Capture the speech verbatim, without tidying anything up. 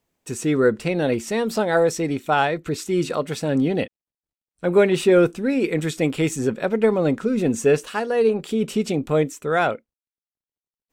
to see were obtained on a Samsung R S eighty-five Prestige ultrasound unit. I'm going to show three interesting cases of epidermal inclusion cyst, highlighting key teaching points throughout.